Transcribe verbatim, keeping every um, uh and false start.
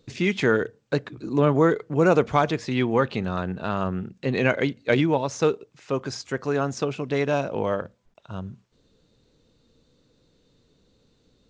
future, like Lauren, where, what other projects are you working on? Um, and and are, are you also focused strictly on social data, or? Um...